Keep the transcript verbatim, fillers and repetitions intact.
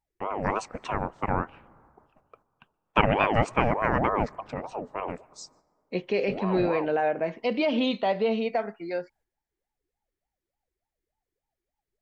No lo he escuchado, pero... terminando esta llamada, no lo escucho, no sé, Friends. Es que es que muy bueno, la verdad. Es, es viejita, es viejita porque yo